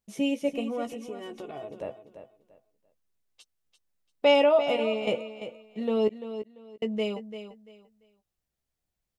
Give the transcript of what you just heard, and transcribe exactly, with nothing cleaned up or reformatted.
Sí dice que es un asesinato, la verdad. Pero eh, lo de